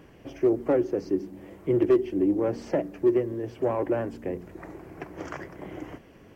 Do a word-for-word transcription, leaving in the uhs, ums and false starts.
Industrial processes individually were set within this wild landscape.